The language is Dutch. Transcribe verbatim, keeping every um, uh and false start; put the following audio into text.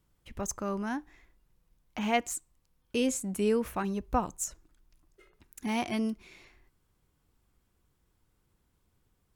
je pad komen. Het is deel van je pad. Hè? En